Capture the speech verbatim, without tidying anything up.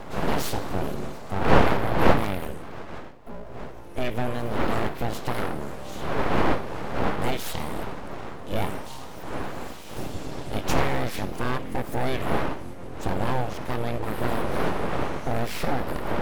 Even in the darkest hours, they said yes. They cherish a thought for freedom, for those coming behind them, or shorter.